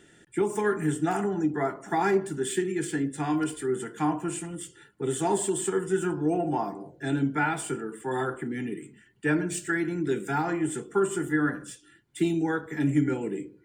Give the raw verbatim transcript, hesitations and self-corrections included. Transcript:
Joe Thornton has not only brought pride to the city of Saint Thomas through his accomplishments, but has also served as a role model and ambassador for our community, demonstrating the values of perseverance, teamwork, and humility.